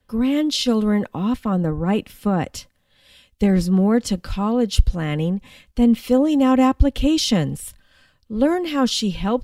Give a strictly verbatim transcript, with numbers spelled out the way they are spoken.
grandchildren off on the right foot. There's more to college planning than filling out applications. Learn how she helped